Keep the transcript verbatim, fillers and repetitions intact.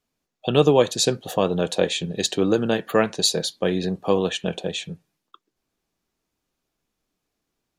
Another way to simplify the notation is to eliminate parenthesis by using Polish notation.